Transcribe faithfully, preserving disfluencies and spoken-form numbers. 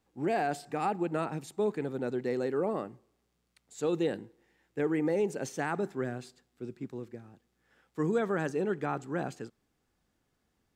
rest, God would not have spoken of another day later on. So then, there remains a Sabbath rest for the people of God. For whoever has entered God's rest has